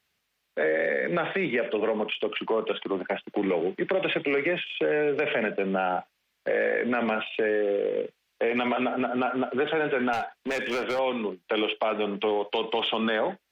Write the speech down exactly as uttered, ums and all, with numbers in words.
ε, να φύγει από το δρόμο της τοξικότητας και του διχαστικού λόγου. Οι πρώτες επιλογές ε, δεν φαίνεται να, ε, να μας... Ε, ε, να, να, να, να, δεν φαίνεται να, να επιβεβαιώνουν τέλος πάντων το, το τόσο νέο.